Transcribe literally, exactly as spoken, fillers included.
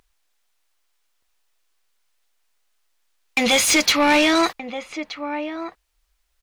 In this tutorial, in this tutorial,